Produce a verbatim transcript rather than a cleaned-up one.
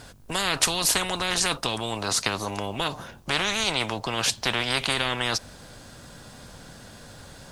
まあ、調整も大事だとは思うんですけれども、まあ、ベルギーに僕の知ってる家系ラーメン屋